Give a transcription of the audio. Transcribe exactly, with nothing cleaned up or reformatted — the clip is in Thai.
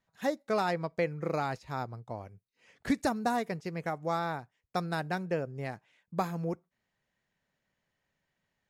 ให้กลายมาเป็นราชามังกรคือจำได้กันใช่ไหมครับว่าตำนานดั้งเดิมเนี่ยบาฮามุท